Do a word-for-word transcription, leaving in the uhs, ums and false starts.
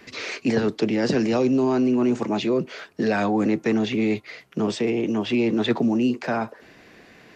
y las autoridades al día de hoy no dan ninguna información, la U N P no sigue, no se, no sigue, no se comunica.